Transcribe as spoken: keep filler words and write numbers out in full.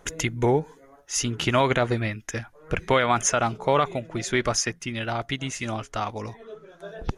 Thibaut si inchinò gravemente, per poi avanzare ancora con quei suoi passettini rapidi sino al tavolo.